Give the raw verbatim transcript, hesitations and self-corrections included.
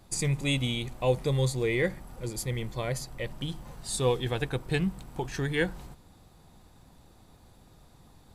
simply the outermost layer, as its name implies, epi. So if I take a pin, poke through here,